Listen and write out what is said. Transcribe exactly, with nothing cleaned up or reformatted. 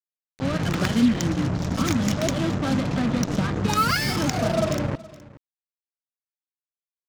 or eleven ninety on photo club budget dot com.